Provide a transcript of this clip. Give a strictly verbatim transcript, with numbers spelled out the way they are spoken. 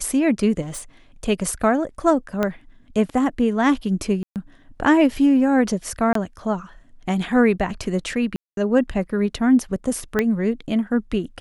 see her do this, take a scarlet cloak, or, if that be lacking to you, buy a few yards of scarlet cloth, and hurry back to the tree before the woodpecker returns with the spring root in her beak.